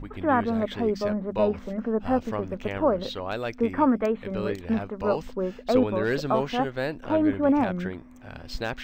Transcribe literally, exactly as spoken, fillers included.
we can use actually accept both uh, from the camera. So I like the, the ability to have both. So when there is a motion event, I'm going to be capturing uh, snapshots.